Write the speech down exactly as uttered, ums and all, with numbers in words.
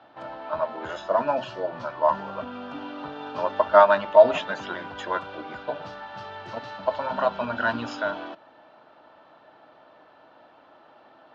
она будет же все равно условно два года. Но вот пока она не получена, если человек уехал, вот потом обратно на границе